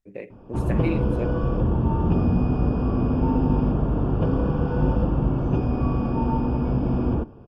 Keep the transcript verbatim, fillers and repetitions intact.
بداية مستحيل يخسر.